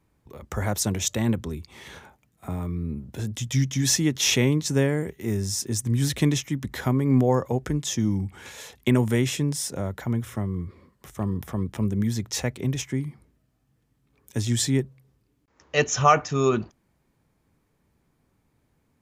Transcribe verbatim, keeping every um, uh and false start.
perhaps understandably. Um, do, do, do you see a change there? Is is the music industry becoming more open to innovations uh, coming from from from from the music tech industry, as you see it? It's hard to